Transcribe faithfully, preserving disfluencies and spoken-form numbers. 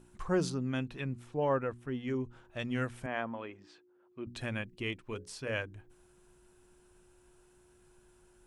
imprisonment in Florida for you and your families," Lieutenant Gatewood said.